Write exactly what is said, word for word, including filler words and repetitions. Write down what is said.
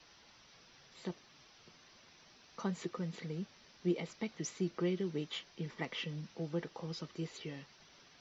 Consequently, we expect to see greater wage inflation over the course of this year.